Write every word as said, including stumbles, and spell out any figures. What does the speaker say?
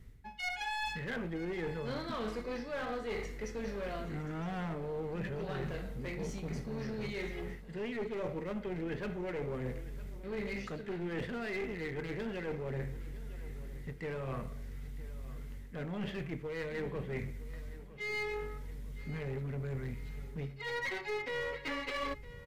C'est ça, mais tu veux dire ça? Non, non, c'est ce que je jouais à Rosette. Qu'est-ce que je jouais là? Ah, oh, ça. Fait ici, qu'est-ce que vous jouiez, vous? C'est vrai que la courante, on jouait ça pour aller boire. Oui, mais justement. Quand on jouait ça, les jeunes gens allaient boire. C'était l'annonce qu'il fallait aller au café. Mais je me rappelle, oui.